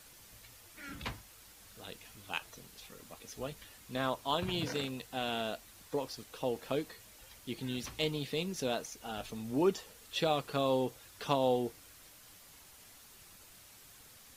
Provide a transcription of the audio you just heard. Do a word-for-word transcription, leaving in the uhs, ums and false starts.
like that, and throw buckets away. Now I'm using uh, blocks of coal coke. You can use anything, so that's uh, from wood, charcoal, coal,